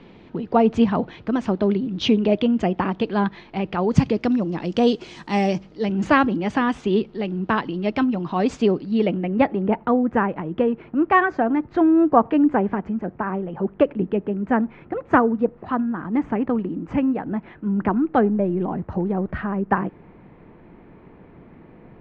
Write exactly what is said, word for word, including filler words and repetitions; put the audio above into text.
回歸之後，咁啊受到連串嘅經濟打擊啦，誒九七嘅金融危機，誒零三年嘅沙士，零八年嘅金融海嘯，二零零一年嘅歐債危機，咁加上咧中國經濟發展就帶嚟好激烈嘅競爭，咁就業困難咧使到年青人咧唔敢對未來抱有太大